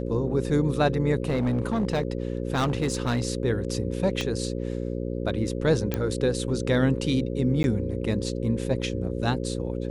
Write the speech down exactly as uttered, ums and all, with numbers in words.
people with whom Vladimir came in contact found his high spirits infectious, but his present hostess was guaranteed immune against infection of that sort.